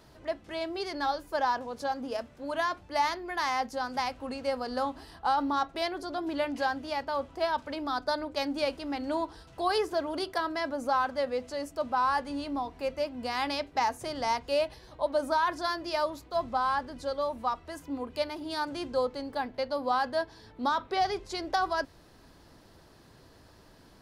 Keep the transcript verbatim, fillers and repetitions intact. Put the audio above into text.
अपने प्रेमी दे नाल फरार हो जाती है। पूरा प्लान बनाया जाता है कुड़ी दे वल्लों मापियां नूं जदों मिलन जाती है तो उत्थे अपनी माता नूं कहंदी है कि मैनू कोई ज़रूरी काम है बाजार दे विच। इस तो बाद ही मौके ते गहने पैसे लैके वो बाजार जाती है। उस तो बाद जदों वापस मुड़ के नहीं आती, दो तीन घंटे तो बाद मापियां दी चिंता वध